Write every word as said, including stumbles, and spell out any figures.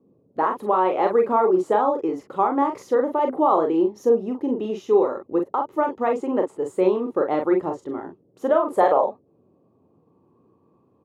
That's why every car we sell is CarMax certified quality, so you can be sure, with upfront pricing that's the same for every customer. So don't settle.